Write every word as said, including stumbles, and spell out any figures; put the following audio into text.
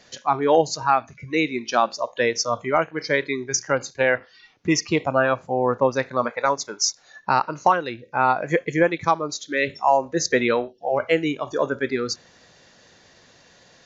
And we also have the Canadian jobs update. So if you are going to be trading this currency pair, please keep an eye out for those economic announcements. Uh, and finally, uh, if, you, if you have any comments to make on this video or any of the other videos,